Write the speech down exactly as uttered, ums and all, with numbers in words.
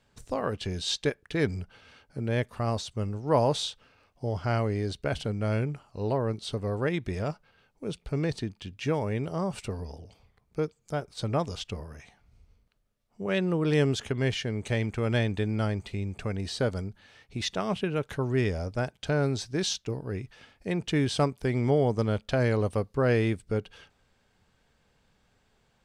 authorities stepped in, and Air Craftsman Ross, or how he is better known, Lawrence of Arabia, was permitted to join after all. But that's another story. When William's commission came to an end in nineteen twenty-seven, he started a career that turns this story into something more than a tale of a brave but